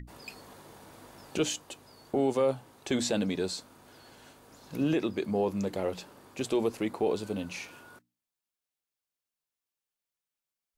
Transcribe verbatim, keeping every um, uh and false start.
Just over two centimetres, a little bit more than the garret, just over three quarters of an inch.